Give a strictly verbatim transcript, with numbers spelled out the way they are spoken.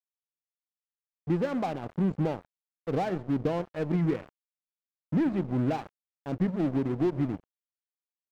December na fruit month. Rice go down everywhere. Music go laugh and people go dey go village.